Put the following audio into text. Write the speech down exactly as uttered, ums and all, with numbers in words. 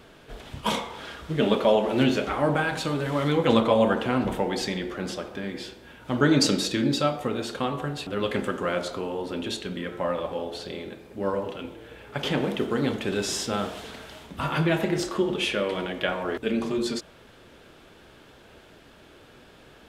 We're gonna look all over, and there's the Auerbachs over there. I mean, we're gonna look all over town before we see any prints like these. I'm bringing some students up for this conference. They're looking for grad schools and just to be a part of the whole scene and world. And I can't wait to bring them to this. Uh, I mean, I think it's cool to show in a gallery that includes this